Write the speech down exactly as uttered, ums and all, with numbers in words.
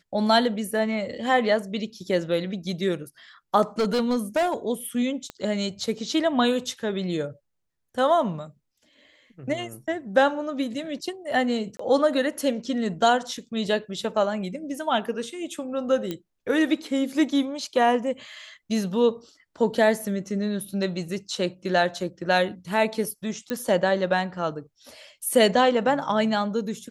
Onlarla biz hani her yaz bir iki kez böyle bir gidiyoruz. Atladığımızda o suyun ç- hani çekişiyle mayo çıkabiliyor. Tamam mı? Hı hı. Neyse ben bunu bildiğim için hani ona göre temkinli, dar çıkmayacak bir şey falan giydim. Bizim arkadaşın hiç umrunda değil. Öyle bir keyifli giymiş geldi. Biz bu poker simitinin üstünde bizi çektiler çektiler. Herkes düştü. Seda ile ben kaldık. Seda ile ben aynı anda düştük.